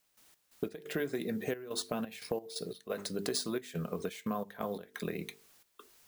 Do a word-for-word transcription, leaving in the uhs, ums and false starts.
The victory of the Imperial Spanish forces led to the dissolution of the Schmalkaldic League.